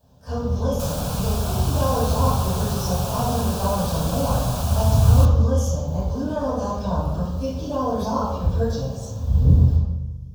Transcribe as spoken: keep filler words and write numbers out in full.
Code LISTEN. Get fifty dollars off your purchase of five hundred dollars or more. That's code LISTEN at Blue Nile dot com for fifty dollars off your purchase.